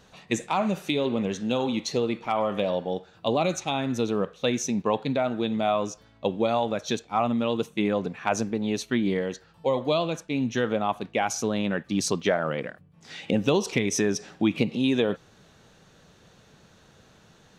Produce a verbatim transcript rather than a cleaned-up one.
is out in the field when there's no utility power available. A lot of times those are replacing broken down windmills, a well that's just out in the middle of the field and hasn't been used for years, or a well that's being driven off a gasoline or diesel generator. In those cases, we can either